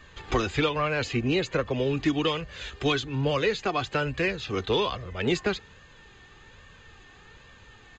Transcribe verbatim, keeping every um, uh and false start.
por decirlo de alguna manera, siniestra como un tiburón, pues molesta bastante, sobre todo a los bañistas